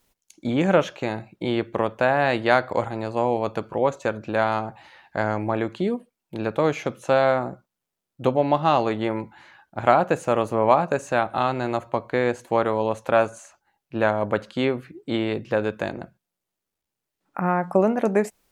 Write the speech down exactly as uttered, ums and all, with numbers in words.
іграшки і про те, як організовувати простір для е, малюків, для того, щоб це допомагало їм гратися, розвиватися, а не навпаки створювало стрес для батьків і для дитини. А коли народився